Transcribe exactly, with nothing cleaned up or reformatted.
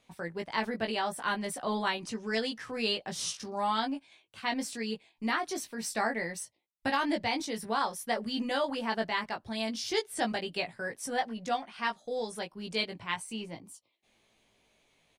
with everybody else on this O-line to really create a strong chemistry, not just for starters, but on the bench as well, so that we know we have a backup plan should somebody get hurt, so that we don't have holes like we did in past seasons.